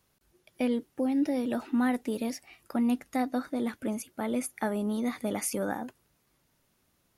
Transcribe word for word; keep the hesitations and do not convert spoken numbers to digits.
El Puente de los Mártires conecta dos de las principales avenidas de la ciudad.